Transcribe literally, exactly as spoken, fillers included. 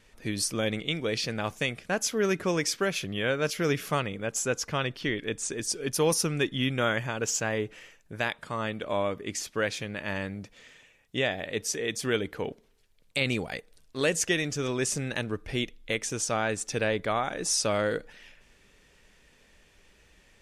who's learning English, and they'll think, that's a really cool expression, you know, that's really funny, that's that's kind of cute. It's it's it's awesome that you know how to say that kind of expression, and yeah, it's it's really cool. Anyway, let's get into the listen and repeat exercise today, guys. So